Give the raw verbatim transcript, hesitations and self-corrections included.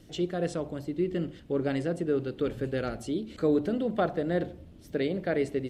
Cei care s-au constituit în organizații de dătători, federații, căutând un partener străin care este